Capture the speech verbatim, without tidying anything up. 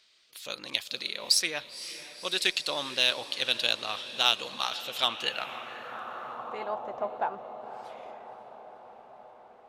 uppföljning efter det och se vad du tyckte om det och eventuella lärdomar för framtiden. Det låter toppen.